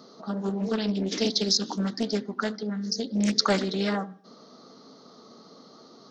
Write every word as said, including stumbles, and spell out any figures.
kwanga guhoranya ibitekerezo ku mategeko kandi banoze imyitwarire yabo